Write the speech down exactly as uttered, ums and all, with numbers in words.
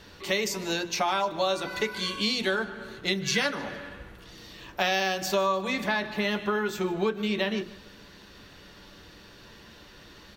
Case, and the child was a picky eater in general. And so we've had campers who wouldn't eat any